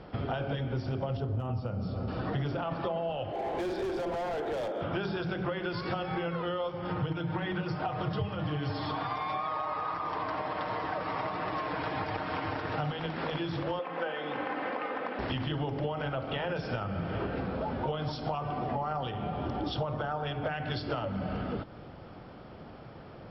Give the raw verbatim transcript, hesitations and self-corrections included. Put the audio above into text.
I think this is a bunch of nonsense. Because after all, this is America. This is the greatest country on earth with the greatest opportunities. I mean, it, it is one thing if you were born in Afghanistan or in Swat Valley, Swat Valley in Pakistan.